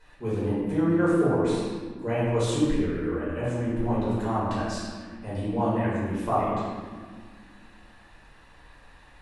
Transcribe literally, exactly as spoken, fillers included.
With an inferior force, Grant was superior at every point of contest, and he won every fight.